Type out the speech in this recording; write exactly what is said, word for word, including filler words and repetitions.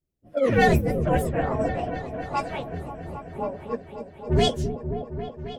Who is the source for all of it? That's right. Wait.